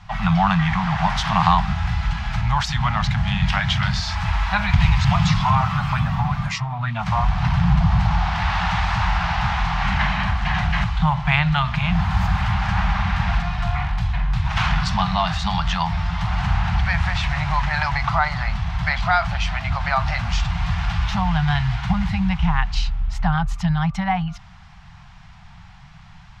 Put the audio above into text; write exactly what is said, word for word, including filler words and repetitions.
In the morning, you don't know what's going to happen. North Sea winters can be treacherous. Everything is much harder when the boat is rolling about. No pain, no gain. It's my life, it's not my job. To be a fisherman, you've got to be a little bit crazy. To be a crowd fisherman, you've got to be unhinged. Trawlerman, hunting the catch, starts tonight at eight.